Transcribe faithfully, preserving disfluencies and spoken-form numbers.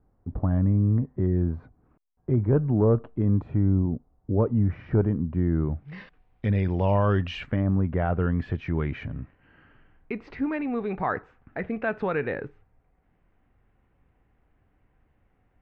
planning is a good look into what you shouldn't do in a large family gathering situation. It's too many moving parts. I think that's what it is.